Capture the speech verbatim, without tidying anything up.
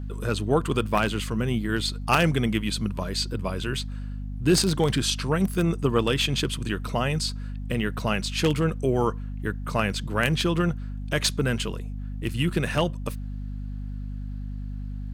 has worked with advisors for many years, I'm going to give you some advice, advisors. This is going to strengthen the relationships with your clients and your clients' children or your clients' grandchildren exponentially. If you can help